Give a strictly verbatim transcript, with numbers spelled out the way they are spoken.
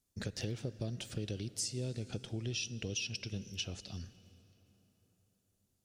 Kartellverband Fredericia der katholischen deutschen Studentenschaft an.